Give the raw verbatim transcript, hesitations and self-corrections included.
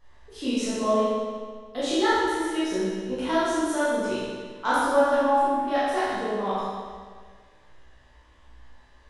Hugh said Molly, as she nodded to Susan in careless uncertainty as to whether her offer would be accepted or not.